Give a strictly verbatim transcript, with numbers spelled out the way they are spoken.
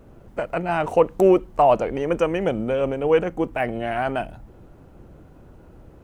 แต่อนาคตกูต่อจากนี้มันจะไม่เหมือนเดิมเลยนะเว้ยถ้ากูแต่งงานอ่ะ